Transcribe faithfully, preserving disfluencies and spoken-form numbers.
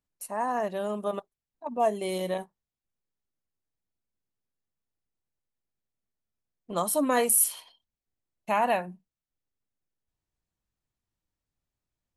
Caramba, mas que trabalheira. Nossa, mas, cara,